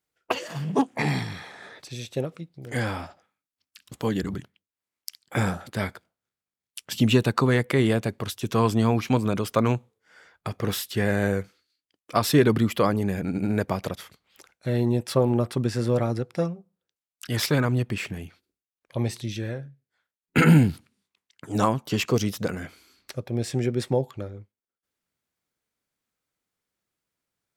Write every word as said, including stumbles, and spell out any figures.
Chceš ještě napít? V pohodě, dobrý. Tak. S tím, že je takový, jaký je, tak prostě toho z něho už moc nedostanu. A prostě asi je dobrý už to ani ne, nepátrat. Je něco, na co by se ho rád zeptal? Jestli je na mě pyšnej. A myslíš, že je? No, těžko říct, Dané. A to myslím, že bys mohl, ne?